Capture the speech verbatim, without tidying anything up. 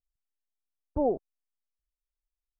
不